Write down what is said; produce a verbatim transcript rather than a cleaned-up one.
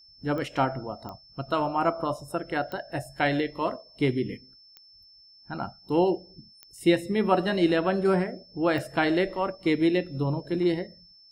जब स्टार्ट हुआ था, मतलब हमारा प्रोसेसर क्या था, स्काईलेक और केवी लेक, है ना। तो C S M E version eleven जो है वो स्काईलेक और केवी लेक दोनों के लिए है,